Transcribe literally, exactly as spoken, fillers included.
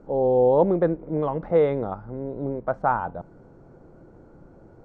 โอ้มึงเป็นมึงร้องเพลงเหรอมึงประสาทเหรอ